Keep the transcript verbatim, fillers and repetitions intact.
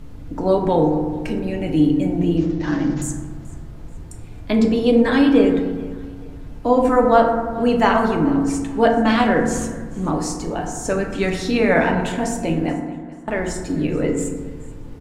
global community in these times, and to be united over what we value most, what matters most to us. So if you're here, I'm trusting that what matters to you is